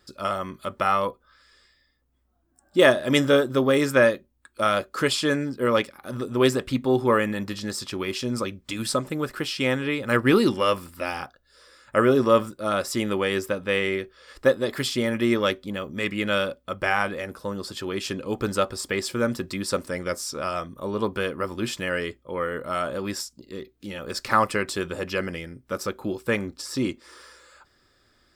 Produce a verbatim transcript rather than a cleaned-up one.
um, about, yeah, I mean, the, the ways that uh, Christians or like the ways that people who are in indigenous situations like do something with Christianity. And I really love that. I really love uh, seeing the ways that they that, that Christianity, like, you know, maybe in a, a bad and colonial situation, opens up a space for them to do something that's um, a little bit revolutionary, or uh, at least, it, you know, is counter to the hegemony. And that's a cool thing to see.